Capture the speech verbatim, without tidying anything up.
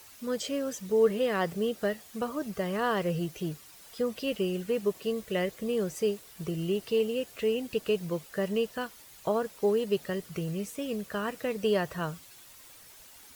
मुझे उस बूढ़े आदमी पर बहुत दया आ रही थी क्योंकि रेलवे बुकिंग क्लर्क ने उसे दिल्ली के लिए ट्रेन टिकट बुक करने का और कोई विकल्प देने से इनकार कर दिया था।